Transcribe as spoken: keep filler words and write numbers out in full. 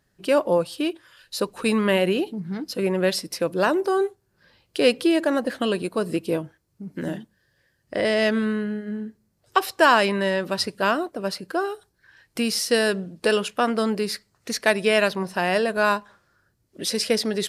Και όχι, στο Queen Mary, mm-hmm. στο University of London, και εκεί έκανα τεχνολογικό δίκαιο. Mm-hmm. Ναι. Ε, αυτά είναι βασικά, τα βασικά, της, τέλος πάντων της, της καριέρας μου θα έλεγα, σε σχέση με τις